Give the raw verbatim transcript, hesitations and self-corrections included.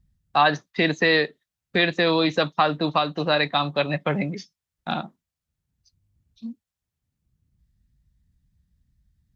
आज फिर से फिर से वही सब फालतू फालतू सारे काम करने पड़ेंगे। हाँ।